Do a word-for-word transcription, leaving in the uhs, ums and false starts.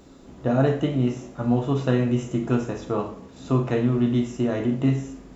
the other thing is I'm also selling these stickers as well so can you really say I did this